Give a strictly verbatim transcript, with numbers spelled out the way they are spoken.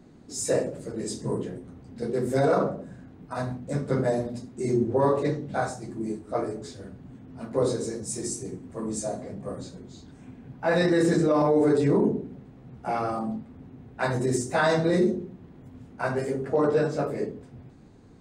set for this project, to develop and implement a working plastic waste collection and processing system for recycling purposes. I think this is long overdue, um, and it is timely, and the importance of it